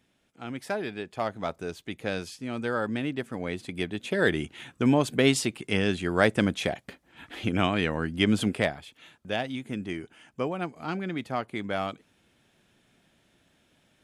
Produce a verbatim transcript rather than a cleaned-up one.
I'm excited to talk about this because, you know, there are many different ways to give to charity. The most basic is you write them a check, you know, or give them some cash. That you can do. But what I'm, I'm going to be talking about